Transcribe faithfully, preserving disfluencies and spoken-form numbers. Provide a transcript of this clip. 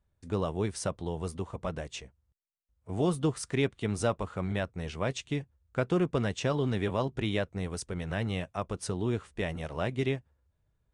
головой в сопло воздухоподачи. Воздух с крепким запахом мятной жвачки, который поначалу навевал приятные воспоминания о поцелуях в пионерлагере,